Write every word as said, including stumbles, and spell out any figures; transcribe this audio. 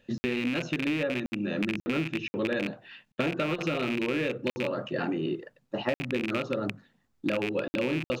زي الناس اللي هي من من زمان في الشغلانه. فانت مثلا من وجهه نظرك يعني تحب ان مثلا لو لو انت